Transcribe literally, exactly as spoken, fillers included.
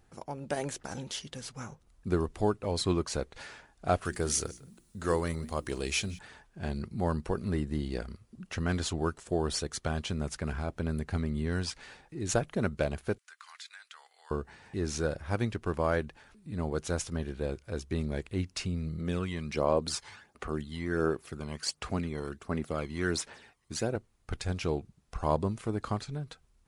on banks' balance sheet as well. The report also looks at Africa's uh, growing population and, more importantly, the um, tremendous workforce expansion that's going to happen in the coming years. Is that going to benefit the continent, or is uh, having to provide, you know, what's estimated as, as being like eighteen million jobs per year for the next twenty or twenty-five years, is that a potential problem for the continent?